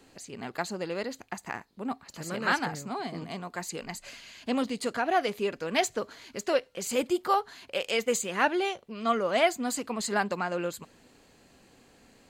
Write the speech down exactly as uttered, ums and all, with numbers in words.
y en el caso del Everest hasta, bueno, hasta semanas, semanas ¿no? En, en ocasiones. Hemos dicho que habrá de cierto en esto. ¿Esto es ético? ¿Es deseable? ¿No lo es? No sé cómo se lo han tomado los...